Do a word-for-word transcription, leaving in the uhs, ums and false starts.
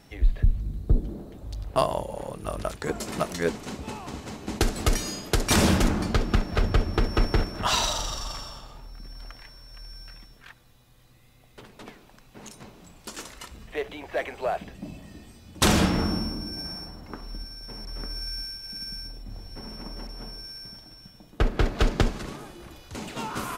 Houston. Oh, no, not good. Not good. Fifteen seconds left.